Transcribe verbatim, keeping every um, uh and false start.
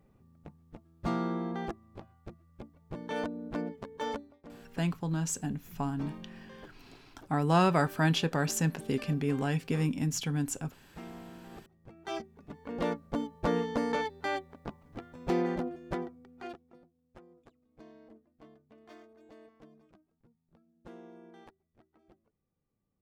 Thankfulness and fun. Our love, our friendship, our sympathy can be life-giving instruments of